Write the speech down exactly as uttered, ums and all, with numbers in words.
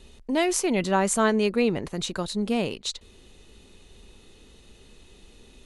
No sooner did I sign the agreement than she got engaged.